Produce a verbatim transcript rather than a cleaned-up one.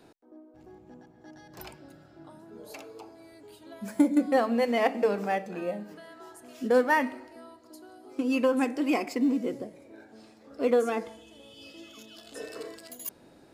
हमने नया डोरमैट लिया। डोरमैट, ये डोरमैट तो रिएक्शन भी देता है। ओए डोरमैट,